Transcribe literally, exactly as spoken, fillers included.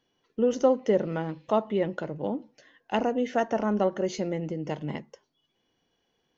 L'ús del terme "còpia en carbó" ha revifat arran del creixement d'Internet.